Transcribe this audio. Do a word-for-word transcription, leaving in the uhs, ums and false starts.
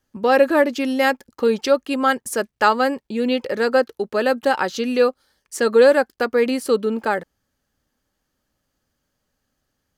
बरगढ़ जिल्ल्यांत खंयच्यो किमान सत्तावन युनिट रगत उपलब्ध आशिल्ल्यो सगळ्यो रक्तपेढी सोदून काड.